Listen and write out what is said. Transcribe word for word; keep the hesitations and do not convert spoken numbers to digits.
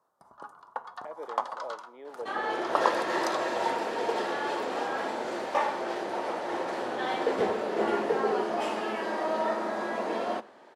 Evidence of new literature.